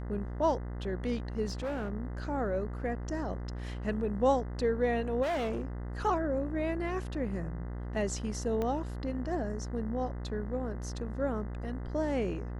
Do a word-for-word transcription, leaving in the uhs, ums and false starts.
When Walter beat his drum, Caro crept out, and when Walter ran away, Caro ran after him, as he so often does when Walter wants to romp and play.